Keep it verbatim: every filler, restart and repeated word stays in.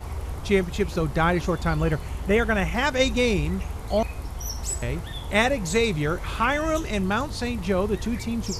championships, though, died a short time later. They are going to have a game on at Xavier. Hiram and Mount Saint Joe, the two teams who